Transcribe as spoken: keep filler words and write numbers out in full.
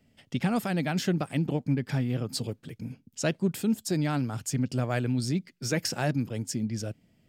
Die kann auf eine ganz schön beeindruckende Karriere zurückblicken. Seit gut fünfzehn Jahren macht sie mittlerweile Musik. Sechs Alben bringt sie in dieser